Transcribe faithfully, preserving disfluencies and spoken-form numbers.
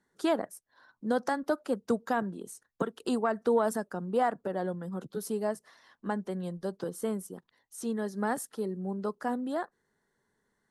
quieras. No tanto que tú cambies, porque igual tú vas a cambiar, pero a lo mejor tú sigas manteniendo tu esencia, sino es más que el mundo cambia